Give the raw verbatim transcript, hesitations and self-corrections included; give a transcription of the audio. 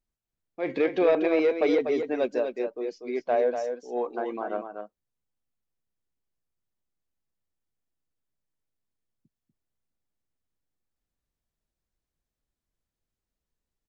भाई ड्रिफ्ट मारने में ये पहिए घिसने लग जाते हैं तो इसलिए टायर्स वो नहीं मारा।